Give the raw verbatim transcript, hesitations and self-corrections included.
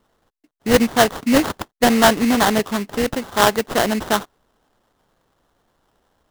Jedenfalls nicht, wenn man ihnen eine konkrete Frage zu einem Sachverhalt